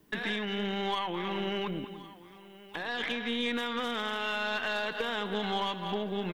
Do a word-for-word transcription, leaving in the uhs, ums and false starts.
وعيون آخذين ما آتاهم ربهم